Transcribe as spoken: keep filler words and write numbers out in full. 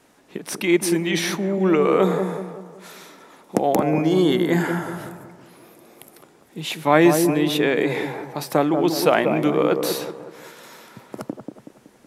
Jetzt geht's in die Schule. Oh nee. Ich weiß nicht, ey, was da los sein wird.